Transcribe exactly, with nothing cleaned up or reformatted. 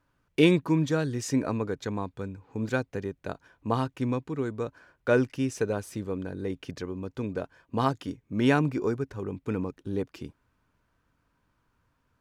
ꯏꯪ ꯀꯨꯝꯖꯥ ꯂꯤꯁꯤꯡ ꯑꯃꯒ ꯆꯃꯥꯄꯟ ꯍꯨꯝꯗ꯭ꯔꯥ ꯇꯔꯦꯠꯇ ꯃꯍꯥꯛꯀꯤ ꯃꯄꯨꯔꯣꯏꯕ ꯀꯜꯀꯤ ꯁꯗꯥꯁꯤꯕꯝꯅ ꯂꯩꯈꯤꯗ꯭ꯔꯕ ꯃꯇꯨꯡꯗ ꯃꯍꯥꯛꯀꯤ ꯃꯤꯌꯥꯝꯒꯤ ꯑꯣꯏꯕ ꯊꯧꯔꯝ ꯄꯨꯝꯅꯃꯛ ꯂꯦꯞꯈꯤ꯫